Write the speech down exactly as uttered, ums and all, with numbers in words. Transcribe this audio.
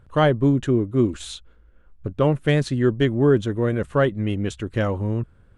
cry boo to a goose. But don't fancy your big words are going to frighten me, Mister Calhoun.